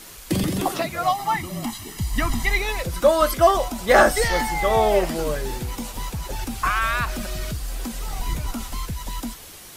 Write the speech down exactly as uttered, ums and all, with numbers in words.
I'm taking it all the way. Yo, getting it. Let's go, let's go. Yes, yeah. Let's go, boys.